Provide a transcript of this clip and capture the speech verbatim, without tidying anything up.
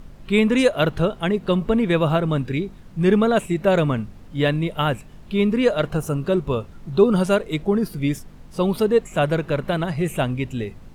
केंद्रीय अर्थ आणि कंपनी व्यवहार मंत्री निर्मला सीतारमण यांनी आज केंद्रीय अर्थसंकल्प दोन हजार एकोणीस वीस संसदेत सादर करताना हे सांगितले.